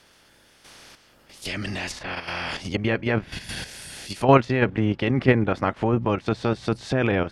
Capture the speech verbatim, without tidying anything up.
Jamen altså, jamen jeg, jeg, i forhold til at blive genkendt og snakke fodbold, så, så, så taler jeg jo